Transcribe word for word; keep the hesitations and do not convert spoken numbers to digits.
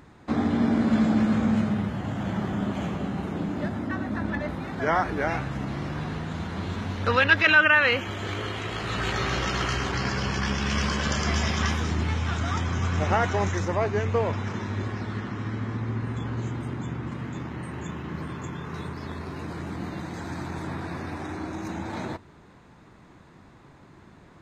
Ya, ya. Lo bueno que lo grabé. Ajá, como que se va yendo.